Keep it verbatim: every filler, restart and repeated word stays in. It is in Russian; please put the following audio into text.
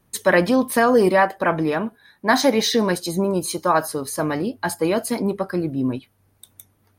породил целый ряд проблем, наша решимость изменить ситуацию в Сомали остается непоколебимой.